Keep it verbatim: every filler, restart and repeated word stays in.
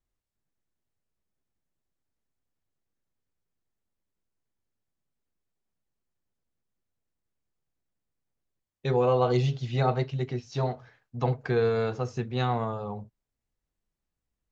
Et voilà la régie qui vient avec les questions. Donc, euh, ça c'est bien. euh,